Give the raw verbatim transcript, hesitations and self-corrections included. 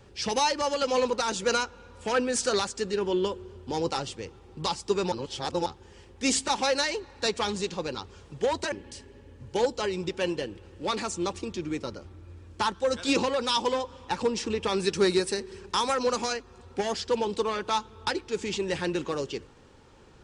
সবাই বা বলে মমতা আসবে না, ফরেন মিনিস্টার লাস্টের দিনে বলল মমতা আসবে, বাস্তবে মমতা তিস্তা হয় নাই, তাই ট্রানজিট হবে না। Both R both R independent, one has nothing to do with other. তারপরে কি হলো না হলো, এখন শুলি ট্রানজিট হয়ে গিয়েছে। আমার মনে হয় পররাষ্ট্র মন্ত্রণালয়টা আরেকটু এফিশিয়েন্টলি হ্যান্ডেল করা উচিত।